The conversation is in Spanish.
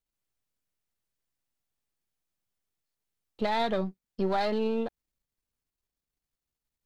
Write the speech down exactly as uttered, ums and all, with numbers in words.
Claro, igual